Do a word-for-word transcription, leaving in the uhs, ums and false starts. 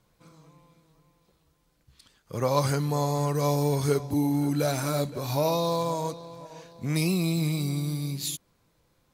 راه ما راه بولهب ها نیست.